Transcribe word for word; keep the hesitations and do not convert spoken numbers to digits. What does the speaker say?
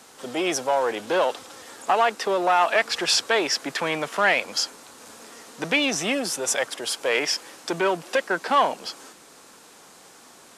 the bees have already built, I like to allow extra space between the frames. The bees use this extra space to build thicker combs.